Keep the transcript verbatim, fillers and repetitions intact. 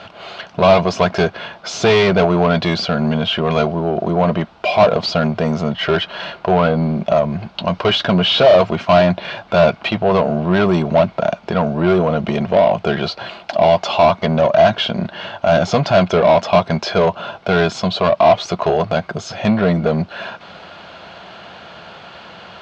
A lot of us like to say that we want to do certain ministry, or like we we want to be part of certain things in the church, but when um, when push comes to shove, we find that people don't really want that. They don't really want to be involved. They're just all talk and no action. Uh, and sometimes they're all talk until there is some sort of obstacle that is hindering them